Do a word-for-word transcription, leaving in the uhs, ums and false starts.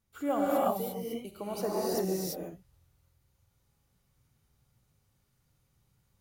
plus à enfanter et commence à désespérer.